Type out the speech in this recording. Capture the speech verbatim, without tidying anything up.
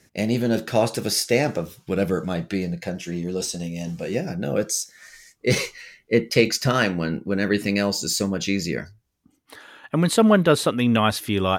and even a cost of a stamp of whatever it might be in the country you're listening in. But yeah, no, it's, it, it takes time when, when everything else is so much easier. And when someone does something nice for you, like